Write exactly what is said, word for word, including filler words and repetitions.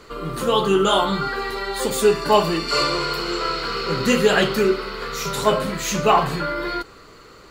On pleure de larmes sur ce pavé. Dévérité, je suis trapu, je suis barbu.